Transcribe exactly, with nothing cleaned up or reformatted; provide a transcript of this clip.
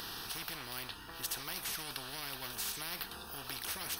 Keep in mind is to make sure the wire won't snag or be crushed